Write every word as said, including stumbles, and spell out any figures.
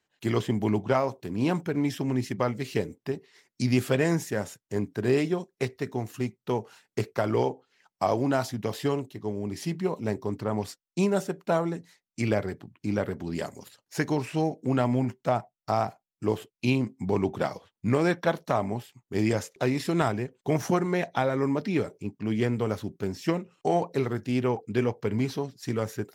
que los involucrados tenían permiso municipal vigente y diferencias entre ellos, este conflicto escaló a una situación que como municipio la encontramos inaceptable y la, repu- y la repudiamos. Se cursó una multa a los involucrados. No descartamos medidas adicionales conforme a la normativa, incluyendo la suspensión o el retiro de los permisos si los